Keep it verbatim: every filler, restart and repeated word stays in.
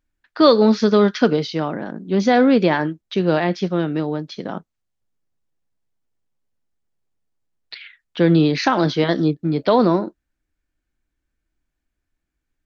各个公司都是特别需要人，尤其在瑞典这个 I T 方面没有问题的。就是你上了学，你你都能